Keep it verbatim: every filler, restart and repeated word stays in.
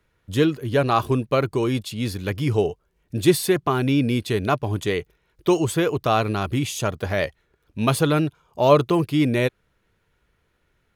جلد یا ناخن پر کوئی چیز لگی ہو جس سے پانی نیچے نہ پہنچے تو اسے اتارنا بھی شرط ہے، مثلاً عورتوں کی نیل۔